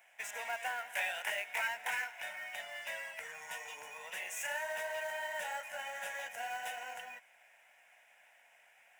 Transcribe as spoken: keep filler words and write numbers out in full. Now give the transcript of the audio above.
Jusqu'au matin, faire des coin-coin pour les surfeurs.